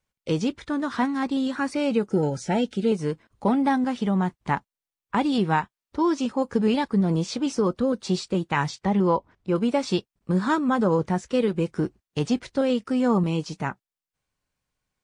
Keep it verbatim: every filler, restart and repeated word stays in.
エジプトの反アリー派勢力を抑えきれず、混乱が広まった。アリーは、当時北部イラクの西ビスを統治していたアシュタルを呼び出し、ムハンマドを助けるべく、エジプトへ行くよう命じた。